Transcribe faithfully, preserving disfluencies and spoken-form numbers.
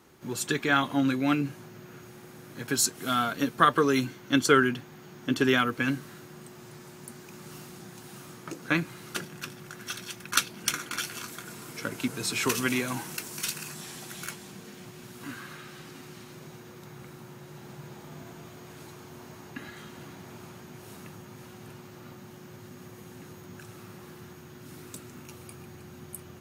will stick out only one if it's uh, properly inserted into the outer pin. Okay. Try to keep this a short video.